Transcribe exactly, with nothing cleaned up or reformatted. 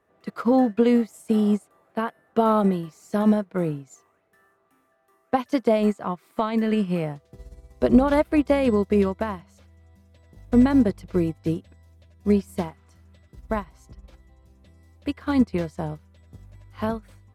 to cool blue seas that balmy summer breeze. Better days are finally here, but not every day will be your best. Remember to breathe deep, reset, rest. Be kind to yourself. Health